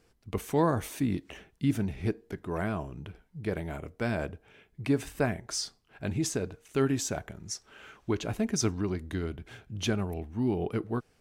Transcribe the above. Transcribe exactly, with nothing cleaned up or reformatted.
Before our feet even hit the ground, getting out of bed, give thanks. And he said thirty seconds, which I think is a really good general rule. It works.